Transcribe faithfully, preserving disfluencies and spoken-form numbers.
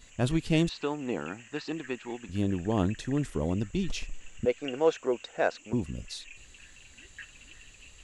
As we came still nearer, this individual began to run to and fro on the beach, making the most grotesque movements.